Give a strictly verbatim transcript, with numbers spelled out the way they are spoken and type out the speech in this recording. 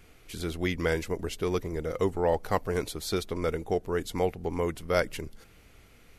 Just as weed management, we're still looking at an overall comprehensive system that incorporates multiple modes of action.